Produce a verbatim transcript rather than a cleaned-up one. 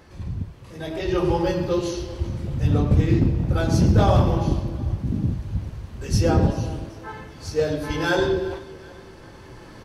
En aquellos momentos en los que transitábamos, deseamos sea el final